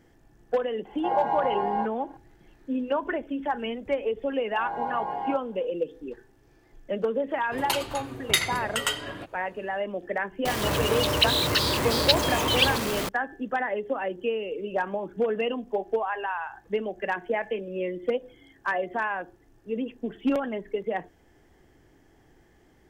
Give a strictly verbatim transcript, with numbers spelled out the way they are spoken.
por el sí o por el no, y no precisamente eso le da una opción de elegir. Entonces se habla de completar para que la democracia no perezca con otras herramientas, y para eso hay que, digamos, volver un poco a la democracia ateniense, a esas discusiones que se hacen